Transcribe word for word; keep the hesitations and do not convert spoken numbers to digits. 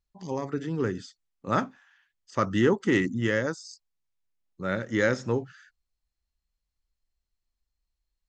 palavra de inglês, né? Sabia o quê? Yes, né? Yes, no.